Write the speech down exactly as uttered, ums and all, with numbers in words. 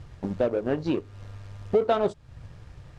મમતા બેનર્જીએ પોતાનો